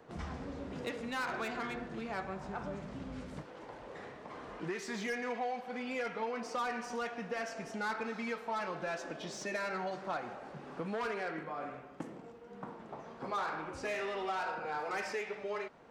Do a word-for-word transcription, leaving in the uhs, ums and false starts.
If not, wait, how many people we have on Tuesday? This is your new home for the year. Go inside and select a desk. It's not going to be your final desk, but just sit down and hold tight. Good morning, everybody. Come on, you can say it a little louder than that. When I say good morning,